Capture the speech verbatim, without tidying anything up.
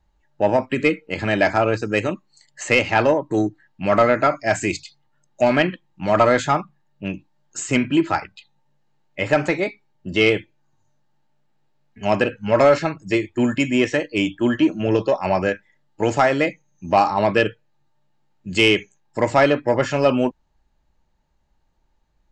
পপআপটিতে এখানে লেখা রয়েছে দেখুন, সে hello two moderator assist, comment moderation simplified. এখান থেকে যে আমাদের মডারেশন যে টুলটি দিয়েছে, এই টুলটি মূলত আমাদের প্রোফাইলে বা আমাদের যে প্রোফাইলে প্রফেশনাল মুড